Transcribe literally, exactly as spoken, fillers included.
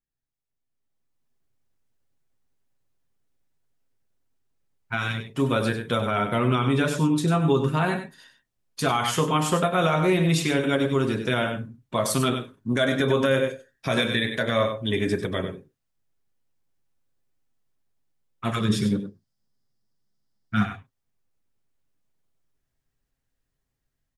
হ্যাঁ, একটু বাজেটটা, হ্যাঁ, কারণ আমি যা শুনছিলাম বোধহয় চারশো পাঁচশো টাকা লাগে এমনি শেয়ার গাড়ি করে যেতে, আর পার্সোনাল গাড়িতে বোধহয় হাজার দেড়েক টাকা লেগে যেতে পারে। আরো বেশি লাগে। হ্যাঁ,